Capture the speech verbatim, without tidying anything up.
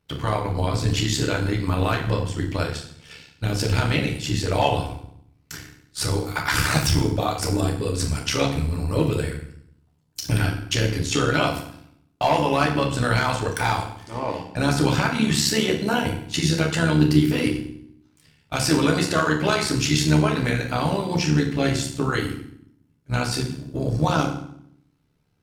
the problem was, and she said, I need my light bulbs replaced. And I said, how many? She said, all of them. So I threw a box of light bulbs in my truck and went on over there. And I checked, and sure enough, all the light bulbs in her house were out. Oh. And I said, well, how do you see at night? She said, I turn on the T V. I said, well, let me start replacing them. She said, no, wait a minute. I only want you to replace three. And I said, well, why?